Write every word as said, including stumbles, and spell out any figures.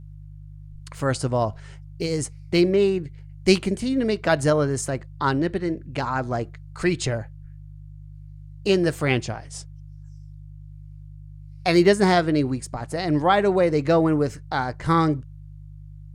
first of all, is they made, they continue to make Godzilla this like omnipotent god-like creature in the franchise. And he doesn't have any weak spots. And right away they go in with uh, Kong